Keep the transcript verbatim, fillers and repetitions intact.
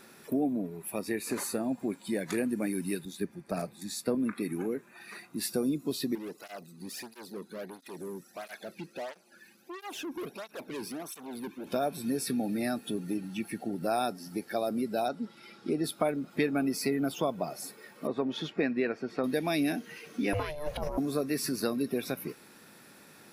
como fazer sessão, porque a grande maioria dos deputados estão no interior, estão impossibilitados de se deslocar do interior para a capital. Eu acho importante a presença dos deputados nesse momento de dificuldades, de calamidade, eles permanecerem na sua base. Nós vamos suspender a sessão de amanhã e amanhã tomamos a decisão de terça-feira.